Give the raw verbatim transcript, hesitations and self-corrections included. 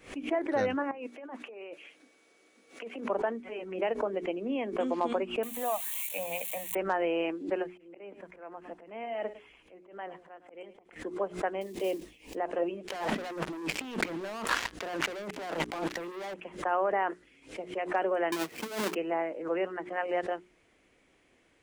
Y sí, pero claro. Además hay temas que, que es importante mirar con detenimiento, uh-huh. como por ejemplo eh, el tema de, de los ingresos que vamos a tener, el tema de las transferencias que supuestamente la provincia va a hacer a los municipios, ¿no? Transferencia de responsabilidades que hasta ahora se hacía cargo de la nación y que la, el gobierno nacional le da trans